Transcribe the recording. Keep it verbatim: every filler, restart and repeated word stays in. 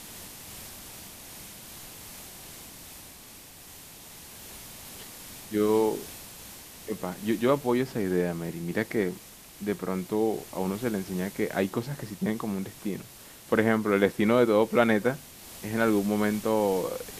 Yo, epa, yo, yo apoyo esa idea, Mary. Mira que de pronto a uno se le enseña que hay cosas que sí tienen como un destino. Por ejemplo, el destino de todo planeta es en algún momento